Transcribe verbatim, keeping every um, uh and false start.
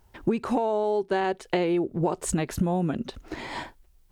We call that a what's next moment.